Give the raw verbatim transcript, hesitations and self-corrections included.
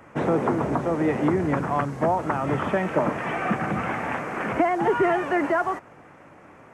So too is the Soviet Union on vault now. Lyshenko. ten to ten, they're double.